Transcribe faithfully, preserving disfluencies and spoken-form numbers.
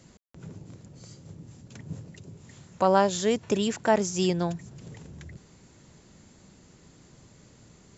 положи три в корзину